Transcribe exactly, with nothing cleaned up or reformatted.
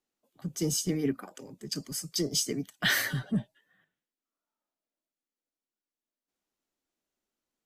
こっちにしてみるかと思って、ちょっとそっちにしてみた。